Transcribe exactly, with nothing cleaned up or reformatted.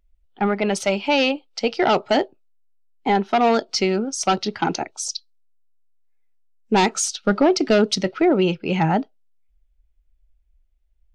And we're going to say, hey, take your output and funnel it to selected context. Next, we're going to go to the query we had